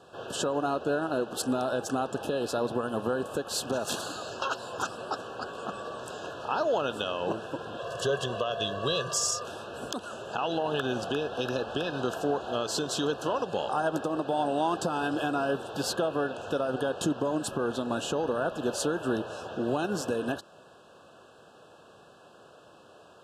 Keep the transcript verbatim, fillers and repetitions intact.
showing out there. It's not, it's not the case. I was wearing a very thick vest. I want to know, judging by the wince, how long it has been it had been before uh, since you had thrown a ball. I haven't thrown a ball in a long time, and I've discovered that I've got two bone spurs on my shoulder. I have to get surgery Wednesday next.